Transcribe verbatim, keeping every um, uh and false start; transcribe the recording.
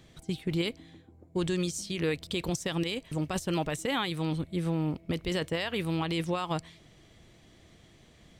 particulier au domicile qui est concerné. Ils vont pas seulement passer, hein, ils vont, ils vont mettre pied à terre, ils vont aller voir